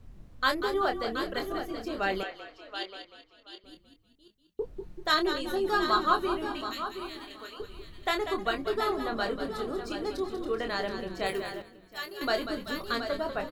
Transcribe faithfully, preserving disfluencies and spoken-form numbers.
అందరూ అతన్ని ప్రశంసించేవాళ్లే. తాను నిజంగా మహావీరుణ్ణి తనకు బంటుగా ఉన్న మరుగుజ్జును చిన్నచూపు చూడనారంభించాడు. కాని మరుగుజ్జు అంతగా